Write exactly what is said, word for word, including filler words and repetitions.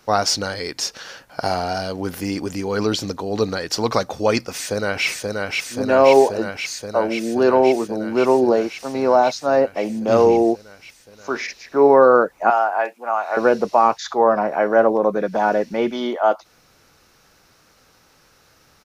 last night uh, with the with the Oilers and the Golden Knights. It looked like quite the finish, finish, finish, no, finish, finish. A finish, little finish, was a little finish, late for me last finish, night. Finish, I know finish, finish. for sure. Uh, I you know I read the box score and I, I read a little bit about it. Maybe uh,